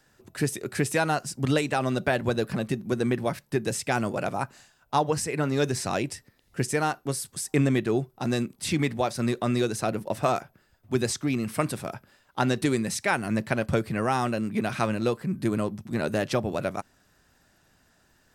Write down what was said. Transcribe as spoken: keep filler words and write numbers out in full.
Christ- Christiana would lay down on the bed where they kind of did, where the midwife did the scan or whatever. I was sitting on the other side. Christiana was in the middle, and then two midwives on the on the other side of, of her with a screen in front of her, and they're doing the scan and they're kind of poking around and, you know, having a look and doing, you know, their job or whatever.